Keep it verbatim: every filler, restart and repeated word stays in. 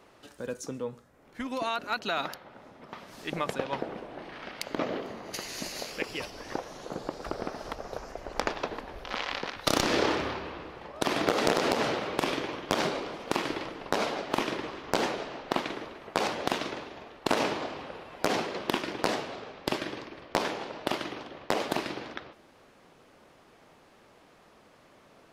bei der Zündung. Pyroart Adler. Ich mach selber. Weg hier.